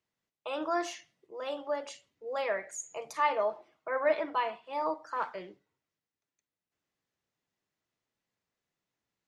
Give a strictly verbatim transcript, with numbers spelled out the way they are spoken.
English language lyrics and title were written by Hal Cotton.